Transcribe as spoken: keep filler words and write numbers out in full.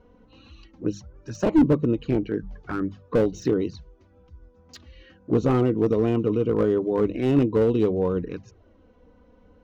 was the second book in the Cantor um, Gold series. Was honored with a Lambda Literary Award and a Goldie Award. It's